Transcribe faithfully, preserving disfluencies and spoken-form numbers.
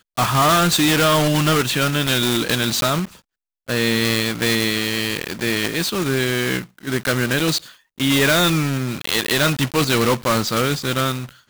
Ajá, sí, era una versión en el en el S A M eh, de, de eso, de, de camioneros, y eran e- eran tipos de Europa, ¿sabes? Eran